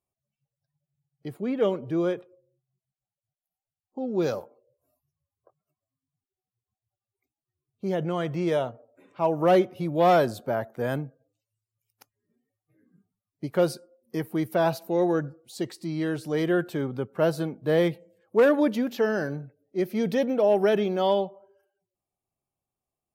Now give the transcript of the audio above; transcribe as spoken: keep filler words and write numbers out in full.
If we don't do it, who will? He had no idea how right he was back then. Because if we fast forward sixty years later to the present day, where would you turn if you didn't already know